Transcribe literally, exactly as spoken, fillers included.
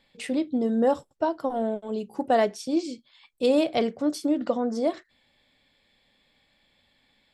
Les tulipes ne meurent pas quand on les coupe à la tige et elles continuent de grandir.